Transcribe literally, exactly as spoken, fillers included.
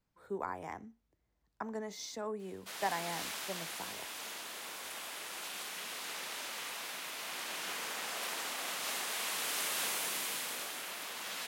who I am. I'm going to show you that I am the Messiah.